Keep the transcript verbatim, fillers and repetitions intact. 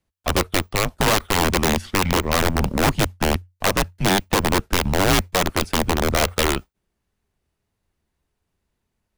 அதற்கு தாக்குவார்கள் என்பதை இஸ்ரேலிய ராணுவம் ஊகித்து அதற்கு ஏற்ற விதத்தில் முன்னேற்பாடுகள் செய்து வருகிறார்கள்.